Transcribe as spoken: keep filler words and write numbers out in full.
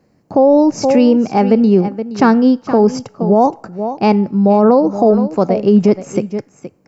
Coldstream Avenue, Changi Coast Walk, and Moral Home for the Aged Sick.